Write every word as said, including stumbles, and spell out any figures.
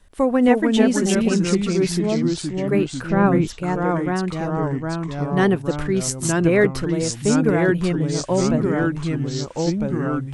For whenever, For whenever Jesus, Jesus came to Jerusalem, Jerusalem great crowds gathered around him. Around him. None of the priests None dared to lay a finger on him in the open.